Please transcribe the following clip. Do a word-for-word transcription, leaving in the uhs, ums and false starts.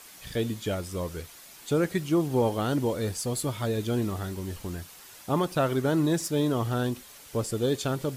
خیلی جذابه، چرا که جو واقعا با احساس و هیجان این آهنگو میخونه. اما تقریبا نصف این آهنگ با صدای چند تا